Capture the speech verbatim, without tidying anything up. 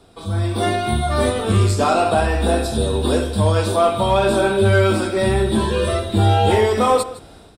He's got a bag that's filled with toys for boys and girls again. Here goes